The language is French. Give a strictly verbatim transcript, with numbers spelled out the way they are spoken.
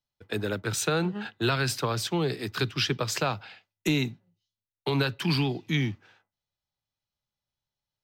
aide à la personne. Mmh. La restauration est, est très touchée par cela. Et on a toujours eu